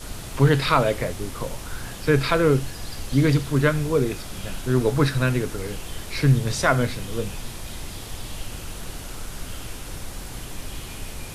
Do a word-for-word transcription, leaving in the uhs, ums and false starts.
不是他来改渡口，所以他就一个就不粘锅的一个形象，就是我不承担这个责任，是你们下面省的问题。